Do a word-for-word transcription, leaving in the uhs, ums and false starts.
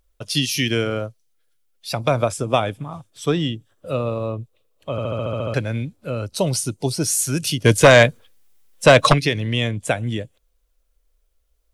继续的想办法 survive 嘛，所以呃呃，可能呃，纵使不是实体的在在空间里面展演。